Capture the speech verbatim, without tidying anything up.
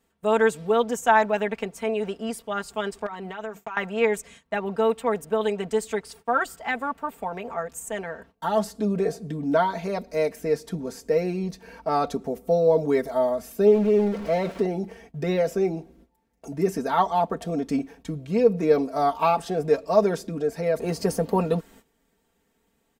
Voters will decide whether to continue the East Bluffs funds for another five years that will go towards building the district's first ever performing arts center. Our students do not have access to a stage uh, to perform with uh, singing, acting, dancing. This is our opportunity to give them uh, options that other students have. It's just important to